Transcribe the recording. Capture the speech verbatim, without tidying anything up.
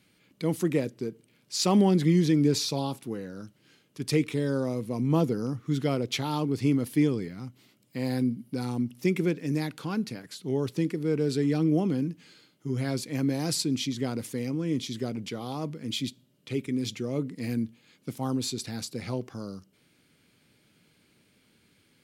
Don't forget that someone's using this software to take care of a mother who's got a child with hemophilia, and um, think of it in that context. Or think of it as a young woman who has M S and she's got a family and she's got a job and she's taking this drug and the pharmacist has to help her